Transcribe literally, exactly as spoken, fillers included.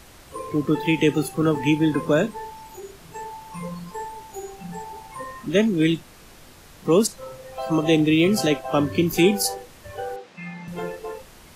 two to three tablespoons of ghee will require. Then we'll roast some of the ingredients like pumpkin seeds,